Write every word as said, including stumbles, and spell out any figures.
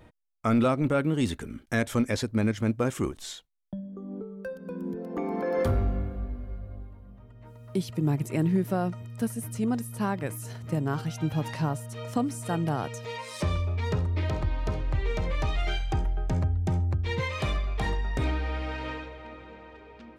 Anlagen bergen Risiken. Ad von Asset Management by Fruits. Ich bin Margit Ehrenhöfer. Das ist Thema des Tages, der Nachrichtenpodcast vom Standard.